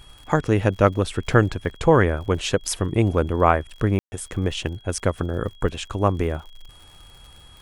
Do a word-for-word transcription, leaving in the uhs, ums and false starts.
Hardly had Douglas returned to Victoria when ships from England arrived bringing his commission as Governor of British Columbia.